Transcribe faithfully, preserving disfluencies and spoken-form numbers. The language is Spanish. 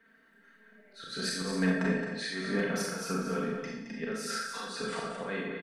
Sucesivamente sirvió en las casas de Valentín Díaz, Josefa Faive